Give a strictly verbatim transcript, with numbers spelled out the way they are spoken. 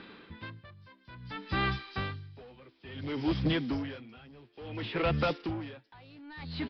Повар сельмы в ус не дуя, нанял помощь рататуя. А иначе